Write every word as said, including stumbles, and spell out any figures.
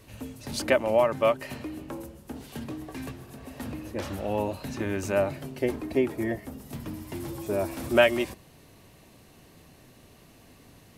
So just got my water buck. He's got some oil to his uh, cape, cape here. It's a Magnif